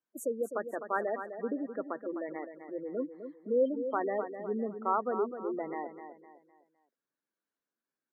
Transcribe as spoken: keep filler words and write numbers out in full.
செய்யப்பட்ட பலர் விடுவிக்கப்பட்டுள்ளனர். எனினும் மேலும் பலர் இன்னும் காவலில் உள்ளனர்.